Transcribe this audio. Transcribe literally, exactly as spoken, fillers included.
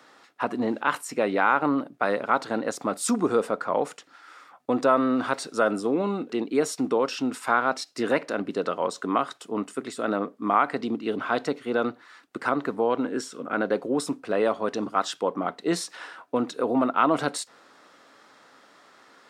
hat in den achtziger Jahren bei Radrennen erstmal Zubehör verkauft und dann hat sein Sohn den ersten deutschen Fahrraddirektanbieter daraus gemacht und wirklich so eine Marke, die mit ihren Hightech-Rädern bekannt geworden ist und einer der großen Player heute im Radsportmarkt ist. Und Roman Arnold hat